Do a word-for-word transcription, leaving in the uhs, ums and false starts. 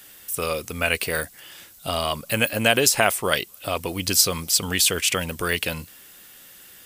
the the Medicare, um, and and that is half right. Uh, but we did some some research during the break, and